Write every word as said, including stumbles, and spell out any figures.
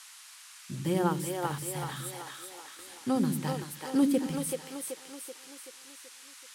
Byla stasera. No nazdar, no tě